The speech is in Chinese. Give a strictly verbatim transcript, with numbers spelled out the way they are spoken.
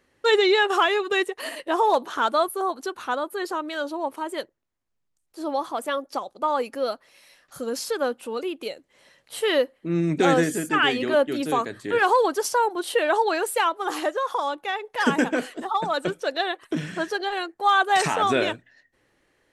对劲，越爬越不对劲。然后我爬到最后，就爬到最上面的时候，我发现，就是我好像找不到一个合适的着力点去嗯，对呃对对对对，下一有有这个个地方，感觉。对然后我就上不去，然后我又下不来，就好尴尬呀。然后我就整个人，我整个人挂在上面，卡着。